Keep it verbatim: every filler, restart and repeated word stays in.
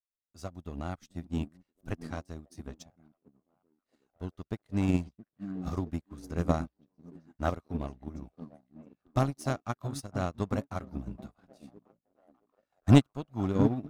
zabudol návštevník v predchádzajúci večer. Bol to pekný, hrubý kus dreva, na vrchu mal guľu. Palica, akou sa dá dobre argumentovať. Hneď pod guľou